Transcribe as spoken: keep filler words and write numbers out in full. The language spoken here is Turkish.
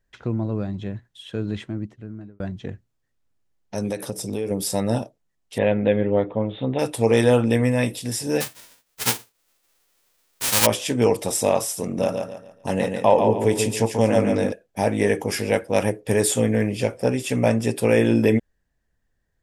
Çıkılmalı bence. Sözleşme bitirilmeli bence. Ben de katılıyorum sana Kerem Demirbay konusunda. Torreira Lemina ikilisi de savaşçı bir orta saha aslında. Hani Avrupa için çok önemli. Her yere koşacaklar. Hep pres oyunu oynayacakları için bence Torreira